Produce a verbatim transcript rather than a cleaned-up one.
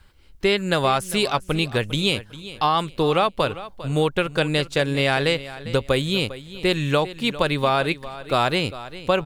ते नवासी अपनी गड्डियें, आमतौरा पर मोटर कन्नै चलने आह्‌ले दोपेहियें ते लौह्की पारिवारिक कारें, पर